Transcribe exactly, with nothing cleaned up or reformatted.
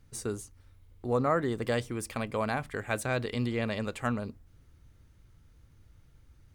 This is Lunardi, the guy he was kind of going after, has had Indiana in the tournament